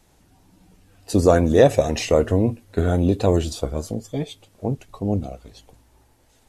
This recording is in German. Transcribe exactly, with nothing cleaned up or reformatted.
Zu seinen Lehrveranstaltungen gehören Litauisches Verfassungsrecht und Kommunalrecht.